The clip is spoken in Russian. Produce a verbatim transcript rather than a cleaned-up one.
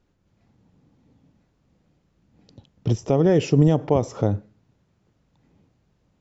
представляешь у меня пасха